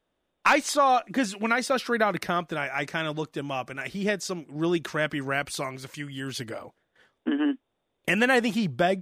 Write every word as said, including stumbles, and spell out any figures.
I saw, because when I saw Straight Outta Compton, I, I kind of looked him up, and I, he had some really crappy rap songs a few years ago. Mm-hmm. And then I think he begged